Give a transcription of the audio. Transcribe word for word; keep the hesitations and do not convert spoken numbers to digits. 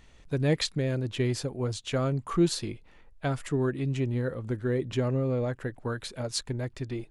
The next man adjacent was John Crucy, afterward engineer of the great General Electric works at Schenectady.